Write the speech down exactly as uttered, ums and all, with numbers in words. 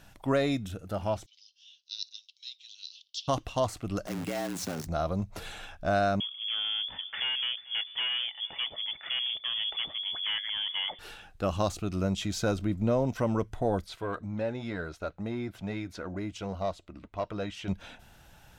upgrade the hospital and make it a top hospital again, says Navan. Um, the hospital, and she says, we've known from reports for many years that Meath needs a regional hospital. The population